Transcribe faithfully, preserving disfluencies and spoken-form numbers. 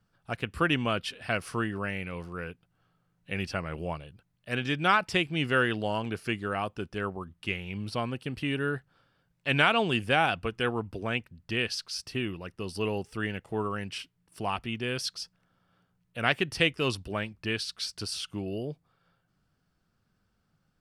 I could pretty much have free reign over it anytime I wanted. And it did not take me very long to figure out that there were games on the computer. And not only that, but there were blank discs too, like those little three and a quarter inch floppy discs. And I could take those blank discs to school.